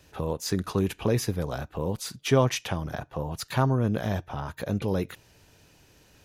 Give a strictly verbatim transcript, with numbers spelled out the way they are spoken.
Airports include Placerville Airport, Georgetown Airport, Cameron Airpark, and Lake.